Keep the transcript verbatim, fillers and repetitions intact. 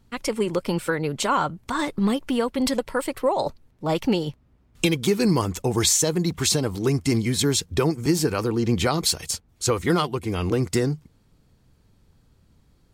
Actively looking for a new job, but might be open to the perfect role, like me. In a given month, over seventy percent of LinkedIn users don't visit other leading job sites. So if you're not looking on LinkedIn,